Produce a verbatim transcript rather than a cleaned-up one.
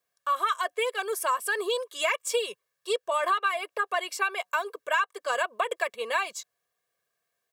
अहाँ एतेक अनुशासनहीन किएक छी? की पढ़ब आ एकटा परीक्षामे अंक प्राप्त करब बड्ड कठिन अछि?